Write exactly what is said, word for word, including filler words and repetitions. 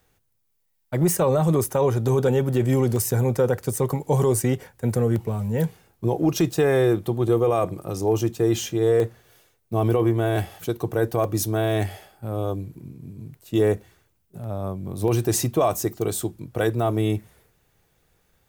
Ak by sa ale náhodou stalo, že dohoda nebude v júli dosiahnutá, tak to celkom ohrozí tento nový plán, nie? No určite to bude oveľa zložitejšie. No a my robíme všetko preto, aby sme um, tie um, zložité situácie, ktoré sú pred nami,